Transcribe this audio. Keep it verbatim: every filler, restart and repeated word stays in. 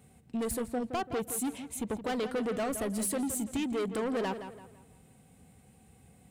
ne se font pas petits. C'est pourquoi l'école de danse a dû solliciter des dons de la